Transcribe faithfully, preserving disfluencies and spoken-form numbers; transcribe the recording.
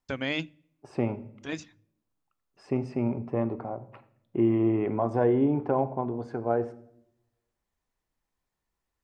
também, Sim, entende? sim, sim, entendo, cara. E, mas aí, então, quando você vai